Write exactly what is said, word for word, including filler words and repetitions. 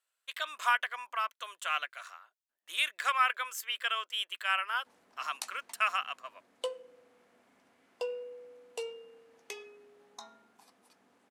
एकं भाटकं प्राप्तुं चालकः दीर्घमार्गं स्वीकरोति इति कारणात् अहं क्रुद्धः अभवम्।